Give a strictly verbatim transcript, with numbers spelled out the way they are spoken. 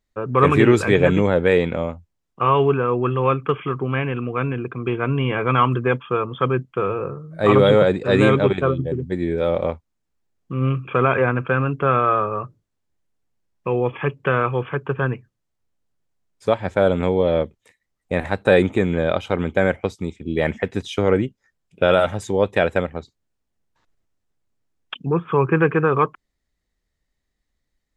كان البرامج في روس الاجنبي. بيغنوها باين اه. اه، وال- واللي هو الطفل الروماني المغني اللي كان بيغني اغاني عمرو دياب في مسابقه آه، ايوه عرب ايوه، ذكاء، قدي- اللي هي قديم قوي الجوت تالنت دي. الفيديو ده اه اه. مم، فلا يعني فاهم انت. هو في حته هو في حته ثانيه. صح فعلا هو، يعني حتى يمكن اشهر من تامر حسني في ال- يعني في حته الشهره دي. لا لا، انا حاسه بغطي على تامر حسني. بص، هو كده كده غطى